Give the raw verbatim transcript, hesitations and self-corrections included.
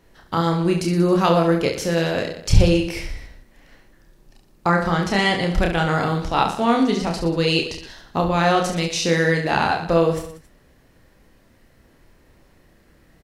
Um, we do, however, get to take our content and put it on our own platform. We just have to wait a while to make sure that both